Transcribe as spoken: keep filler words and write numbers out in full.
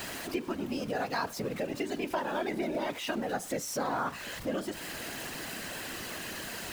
tipo di video, ragazzi, perché ho deciso di fare analisi e reaction nella stessa nello stesso